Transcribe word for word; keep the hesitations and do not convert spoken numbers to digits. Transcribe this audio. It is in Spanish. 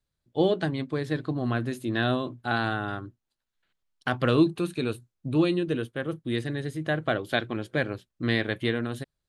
O también puede ser como más destinado a, a productos que los dueños de los perros pudiesen necesitar para usar con los perros. Me refiero, no sé.